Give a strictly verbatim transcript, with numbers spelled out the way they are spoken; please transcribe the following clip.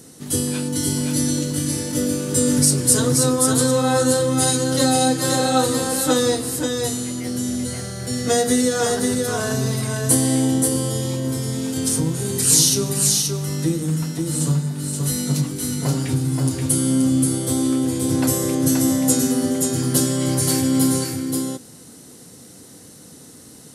Sometimes I wonder why the wind got going fake. Maybe I'll be blind. For it's sure, sure, bitter, bitter, fun, fun.